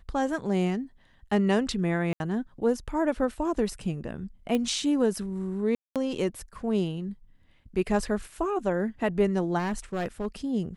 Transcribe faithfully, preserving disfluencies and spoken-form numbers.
Pleasant Land, unknown to Mariana, was part of her father's kingdom, and she was really its queen because her father had been the last rightful king.